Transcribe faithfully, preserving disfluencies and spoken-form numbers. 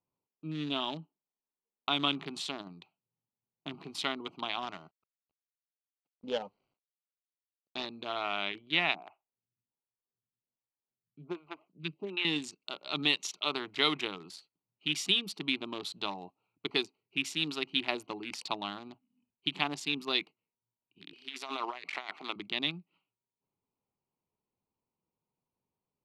No, I'm unconcerned. I'm concerned with my honor. Yeah. And, uh, yeah. The, the, the thing is, uh, amidst other JoJos, he seems to be the most dull, because he seems like he has the least to learn. He kind of seems like he, he's on the right track from the beginning.